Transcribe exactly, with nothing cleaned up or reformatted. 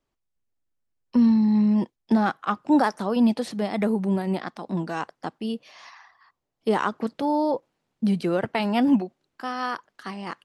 Mmm, nah aku nggak tahu ini tuh sebenarnya ada hubungannya atau enggak, tapi ya aku tuh jujur pengen buka kayak